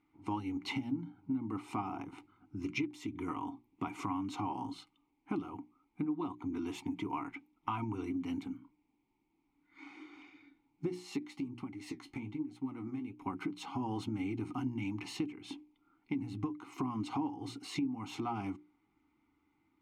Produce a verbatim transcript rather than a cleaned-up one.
Volume ten, Number five, The Gypsy Girl, by Frans Hals. Hello, and welcome to Listening to Art. I'm William Denton. This sixteen twenty-six painting is one of many portraits Hals made of unnamed sitters. In his book Frans Hals, Seymour Slive